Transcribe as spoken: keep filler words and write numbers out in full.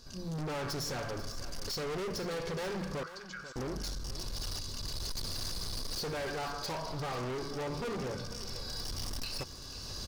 ninety-seven. So we need to make an input adjustment to make that top value one hundred.